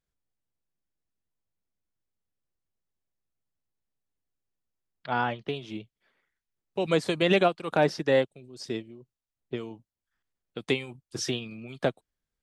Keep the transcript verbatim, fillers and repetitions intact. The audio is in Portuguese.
Ah, entendi. Pô, mas foi bem legal trocar essa ideia com você, viu? Eu, eu tenho, assim, muita